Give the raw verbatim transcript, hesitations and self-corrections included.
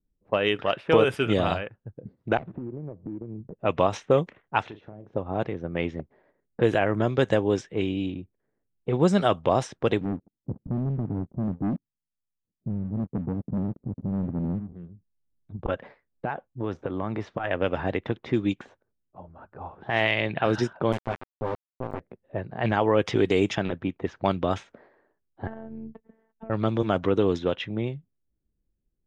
played. Like, sure, But this isn't yeah, right. that feeling of beating a boss though, after trying so hard is amazing. Because I remember there was a, it wasn't a boss, but it was a game that I was trying to beat. And one of the boss moves was one of the names. hmm But that was the longest fight I've ever had. It took two weeks, Oh my gosh. and I was just going back and forth for like an, an hour or two a day trying to beat this one boss. And I remember my brother was watching me,